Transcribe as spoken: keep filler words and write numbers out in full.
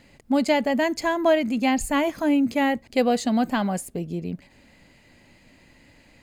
مجدداً چند بار دیگر سعی خواهیم کرد که با شما تماس بگیریم.